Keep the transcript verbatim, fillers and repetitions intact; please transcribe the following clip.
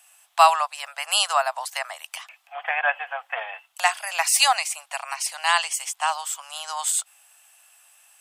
Paulo, bienvenido a La Voz de América. Muchas gracias a ustedes. Las relaciones internacionales de Estados Unidos